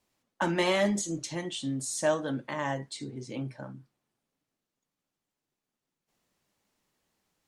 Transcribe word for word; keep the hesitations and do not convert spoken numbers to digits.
A man's intentions seldom add to his income.